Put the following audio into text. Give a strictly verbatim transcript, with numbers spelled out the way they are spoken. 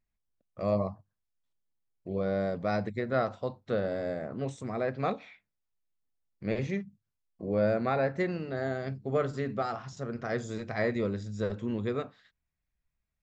اه. وبعد كده هتحط آه، نص معلقة ملح. ماشي. ومعلقتين آه، كبار زيت بقى، على حسب انت عايزه زيت عادي ولا زيت زيتون وكده.